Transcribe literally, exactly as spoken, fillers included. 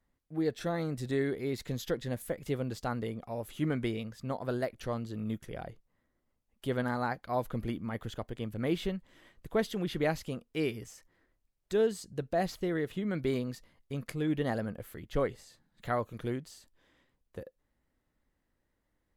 we are trying to do is construct an effective understanding of human beings, not of electrons and nuclei. Given our lack of complete microscopic information, the question we should be asking is, does the best theory of human beings include an element of free choice? Carroll concludes that